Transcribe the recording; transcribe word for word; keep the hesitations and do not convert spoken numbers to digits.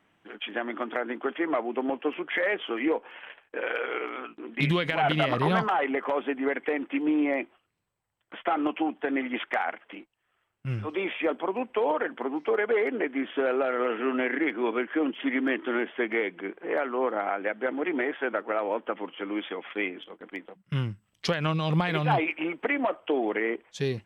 ci siamo incontrati in quel film, ha avuto molto successo. Io eh, I due carabinieri, guarda, ma come no? mai le cose divertenti mie stanno tutte negli scarti? Mm. Lo dissi al produttore, il produttore venne e disse: ha ragione Enrico, perché non si rimettono queste gag? E allora le abbiamo rimesse, e da quella volta forse lui si è offeso, capito? Mm. Cioè non, ormai non... Dai, il primo attore sì.